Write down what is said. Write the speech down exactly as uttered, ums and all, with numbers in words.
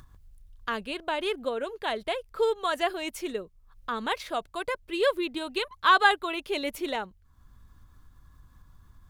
আগের বারের গরমকালটায় খুব মজা হয়েছিল। আমার সবকটা প্রিয় ভিডিও গেম আবার করে খেলেছিলাম।